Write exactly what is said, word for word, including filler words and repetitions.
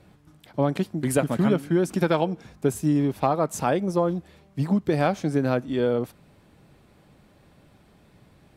Aber man kriegt ein Wie gesagt, Gefühl dafür. Es geht halt darum, dass die Fahrer zeigen sollen, wie gut beherrschen sie halt ihr